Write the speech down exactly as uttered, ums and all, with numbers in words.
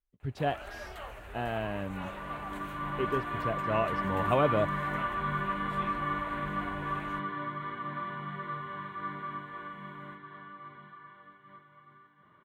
protects, um, it does protect artists more. However,